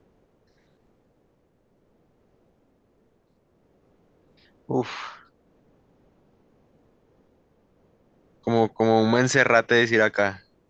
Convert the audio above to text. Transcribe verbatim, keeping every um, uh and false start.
Uf, como, como un mancerrate decir acá.